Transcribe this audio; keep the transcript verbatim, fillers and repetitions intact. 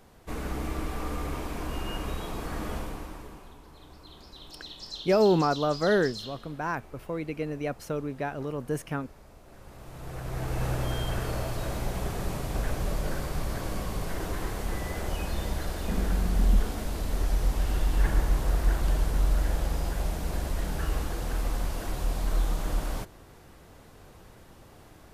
Yo, mod lovers, welcome back. Before we dig into the episode, we've got a little discount.